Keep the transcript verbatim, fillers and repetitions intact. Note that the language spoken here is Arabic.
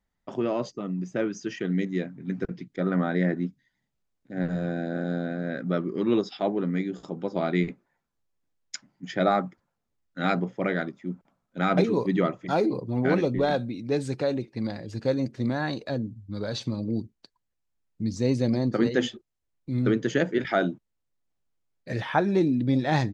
اخويا اصلا بسبب السوشيال ميديا اللي انت بتتكلم عليها دي، آه بقى بيقول لاصحابه لما يجوا يخبطوا عليه: مش هلعب، انا قاعد بتفرج على اليوتيوب، انا قاعد بشوف ايوه، فيديو على الفيسبوك، ايوه، ما مش بقول لك عارف بقى ايه. بي- ده الذكاء الاجتماعي. الذكاء الاجتماعي قل، ما بقاش موجود، مش زي زمان طب انت تلاقي. ش... طب مم. انت شايف ايه الحل؟ الحل اللي من الاهل،